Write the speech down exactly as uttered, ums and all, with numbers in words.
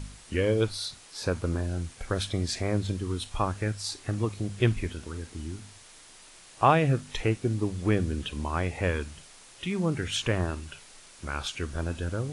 "Yes," said the man, thrusting his hands into his pockets and looking impudently at the youth. "I have taken the whim into my head. Do you understand, Master Benedetto?"